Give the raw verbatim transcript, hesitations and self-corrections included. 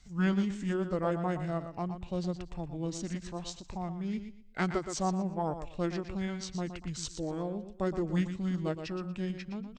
really feared that I might have unpleasant publicity thrust upon me, and that some of our pleasure plans might be spoiled by the weekly lecture engagement.